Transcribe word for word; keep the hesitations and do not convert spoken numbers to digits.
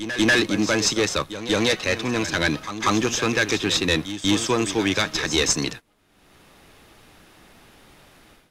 이날 임관식에서 영예 대통령상은 광주수원대학교 출신인 이수원 소위가 차지했습니다.